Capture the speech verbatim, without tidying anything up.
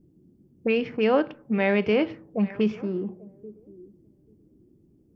Rayfield, Meredith, and Krissy.